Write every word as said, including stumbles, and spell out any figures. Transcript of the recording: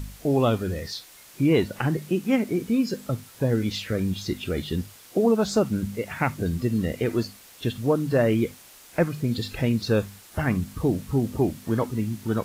all over this. He is. And it, yeah, it is a very strange situation. All of a sudden, it happened, didn't it? It was just one day, everything just came to bang, pull, pull, pull. We're not going to, we're not